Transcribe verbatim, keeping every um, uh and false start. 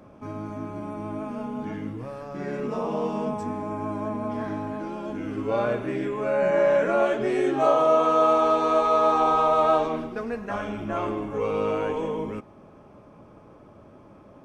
Do I be where I belong? Down the nine-down road.